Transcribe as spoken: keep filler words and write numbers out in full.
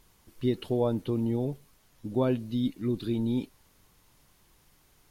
Pietro Antonio Gualdi Lutrini